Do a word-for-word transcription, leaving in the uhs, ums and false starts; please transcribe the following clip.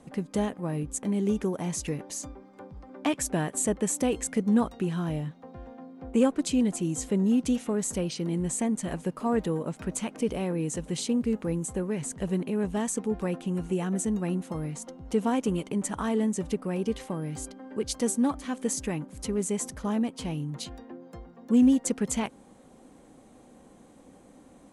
of dirt roads and illegal airstrips. Experts said the stakes could not be higher. The opportunities for new deforestation in the center of the corridor of protected areas of the Xingu brings the risk of an irreversible breaking of the Amazon rainforest, dividing it into islands of degraded forest, which does not have the strength to resist climate change. We need to protect